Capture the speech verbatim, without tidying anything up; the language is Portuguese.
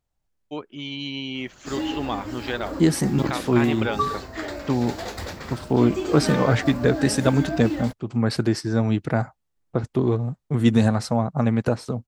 e frutos do mar, no geral. E assim, não foi... Carne branca. Tu, tu foi... Assim, eu acho que deve ter sido há muito tempo, né? Que tu tomou essa decisão aí pra, pra tua vida em relação à alimentação.